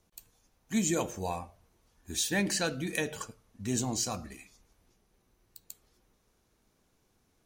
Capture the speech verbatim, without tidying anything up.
Plusieurs fois, le sphinx a dû être désensablé.